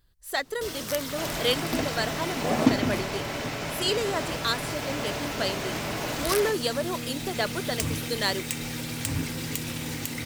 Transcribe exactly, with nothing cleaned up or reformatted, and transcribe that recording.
సత్రం దిబ్బెంలో రెండొంతుల వరహాల మూట కనబడింది. శీలయాజి ఆశ్చర్యం రెట్టింపయింది. ఊళ్ళో ఎవరో ఇంత డబ్బు తనకిస్తున్నారు.